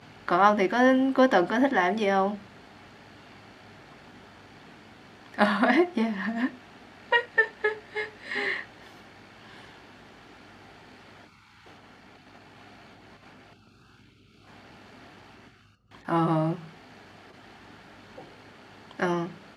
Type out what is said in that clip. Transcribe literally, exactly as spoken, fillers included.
Còn ông thì có cuối tuần có thích làm gì không? Ờ, yeah. Ờ. Ờ.